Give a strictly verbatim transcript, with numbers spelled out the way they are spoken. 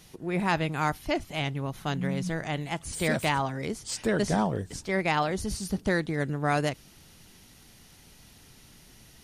we're having our fifth annual fundraiser, and at Stair fifth. Galleries. Stair this Galleries. Is, Stair Galleries. This is the third year in a row that